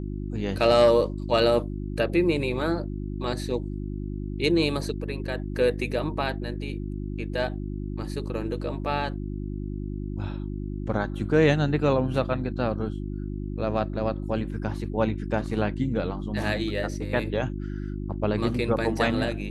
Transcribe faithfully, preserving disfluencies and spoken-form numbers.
Oh, iya. Kalau walau tapi minimal masuk ini masuk peringkat ke tiga empat, nanti kita masuk ronde keempat. Wah, berat juga ya nanti kalau misalkan kita harus lewat-lewat kualifikasi-kualifikasi lagi, nggak langsung nah, iya tiket ya. Apalagi makin juga panjang pemainnya, lagi.